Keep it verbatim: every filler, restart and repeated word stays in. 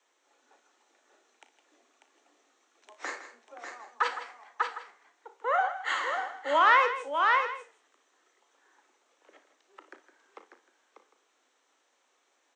What? What?